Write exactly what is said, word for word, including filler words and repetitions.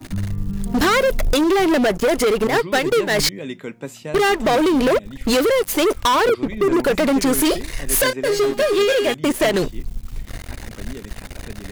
భారత్ ఇంగ్లాండ్ల మధ్య జరిగిన one day match Virat bowling లో యువరాజ్ సింగ్ ఆరు వికెట్లు కొట్టడం చూసి సంతోషంతో ఎగిరి గంతేశాను.